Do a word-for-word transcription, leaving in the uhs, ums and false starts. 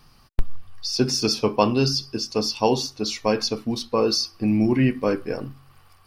Sitz des Verbandes ist das Haus des Schweizer Fussballs in Muri bei Bern.